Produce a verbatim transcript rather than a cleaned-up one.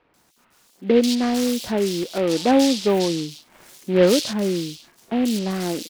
Đêm nay thầy ở đâu rồi? Nhớ thầy em lại